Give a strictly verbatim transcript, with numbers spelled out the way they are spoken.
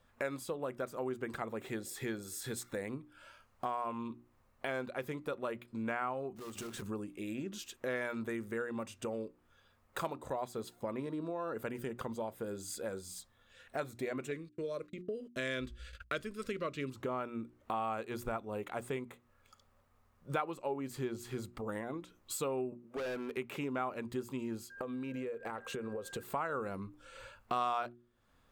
And so, like, that's always been kind of, like, his his his thing. Um, and I think that, like, now those jokes have really aged, and they very much don't come across as funny anymore. If anything, it comes off as as as damaging to a lot of people. And I think the thing about James Gunn uh, is that, like, I think that was always his his brand. So when it came out and Disney's immediate action was to fire him, uh,